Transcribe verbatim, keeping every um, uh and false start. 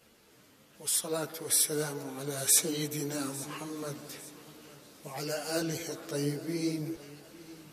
والصلاة والسلام على سيدنا محمد وعلى آله الطيبين